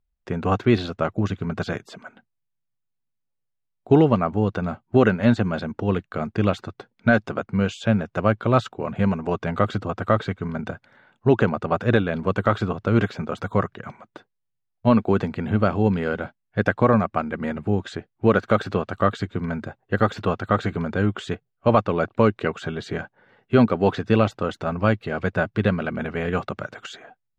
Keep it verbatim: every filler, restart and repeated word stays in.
tuhatviisisataakuusikymmentäseitsemän. Kuluvana vuotena vuoden ensimmäisen puolikkaan tilastot näyttävät myös sen, että vaikka lasku on hieman vuoteen kaksituhattakaksikymmentä, lukemat ovat edelleen vuotta kaksituhattayhdeksäntoista korkeammat. On kuitenkin hyvä huomioida, että koronapandemian vuoksi vuodet kaksituhattakaksikymmentä ja kaksituhattakaksikymmentäyksi ovat olleet poikkeuksellisia, jonka vuoksi tilastoista on vaikea vetää pidemmälle meneviä johtopäätöksiä.